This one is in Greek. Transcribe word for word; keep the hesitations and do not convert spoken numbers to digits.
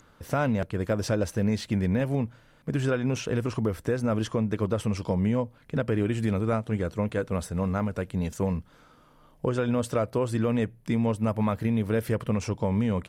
Θάνια και δεκάδες άλλοι ασθενείς κινδυνεύουν, με τους Ισραηλινούς ελεύθερους σκοπευτές να βρίσκονται κοντά στο νοσοκομείο και να περιορίζουν τη δυνατότητα των γιατρών και των ασθενών να μετακινηθούν. Ο Ισραηλινός στρατός δηλώνει έτοιμος να απομακρύνει βρέφη από το νοσοκομείο